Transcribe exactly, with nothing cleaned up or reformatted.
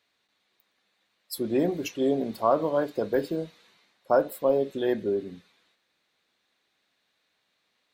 Zudem bestehen im Talbereich der Bäche kalkfreie Kleeböden.